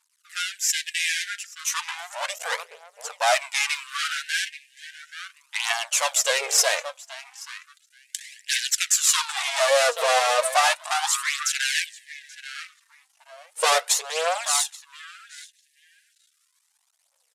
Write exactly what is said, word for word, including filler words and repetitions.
seventy average for Trump forty-four. So Biden gaining one on that, and Trump staying the same. Now let's get to some. I have uh, five polls for you today. Fox News,